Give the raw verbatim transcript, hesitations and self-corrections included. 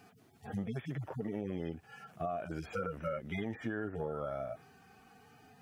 And basic equipment you'll need uh, is a set of uh, game shears or uh,